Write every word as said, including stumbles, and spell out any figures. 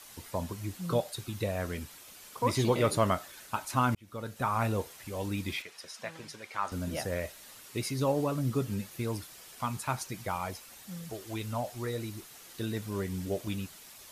from, but you've got to be daring. This is what you you're talking about. At times, you've got to dial up your leadership to step mm. into the chasm and yeah. say, this is all well and good and it feels fantastic, guys, mm. but we're not really delivering what we need